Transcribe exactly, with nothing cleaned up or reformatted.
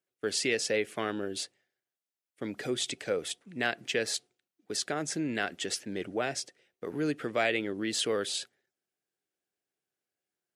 for C S A farmers from coast to coast, not just Wisconsin, not just the Midwest, but really providing a resource